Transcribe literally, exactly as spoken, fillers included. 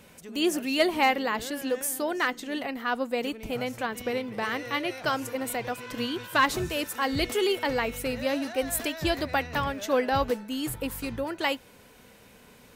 These real hair lashes look so natural and have a very thin and transparent band, and it comes in a set of three. Fashion tapes are literally a lifesaver. You can stick your dupatta on shoulder with these if you don't like